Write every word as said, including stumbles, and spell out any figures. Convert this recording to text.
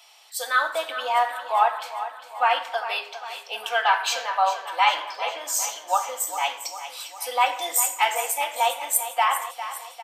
So now that we have got quite a bit introduction about light, let us see what is light. So light is, as I said, light is that